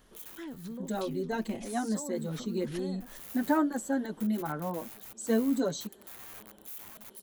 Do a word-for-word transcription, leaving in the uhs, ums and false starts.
ကြောက်ဒေသခံအယောက်၂၀ကျော်ရှိခဲ့ပြီး၂၀၂၂ခုနှစ်မှာတော့၁၀ဦးကျော်ရှိ